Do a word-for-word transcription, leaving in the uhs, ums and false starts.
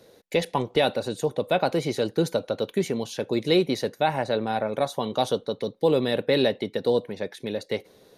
Keskpank teatas, et suhtub väga tõsiselt tõstatatud küsimusse, kuid leidis, et vähesel määral rasva on kasutatud polümeerpelletite tootmiseks, millest tehti